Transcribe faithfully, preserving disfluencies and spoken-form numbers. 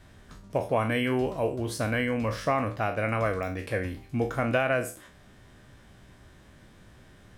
پخوانیو او اوسنیو مشرانو ته درناوی وړاندې کوي. موږ همدارز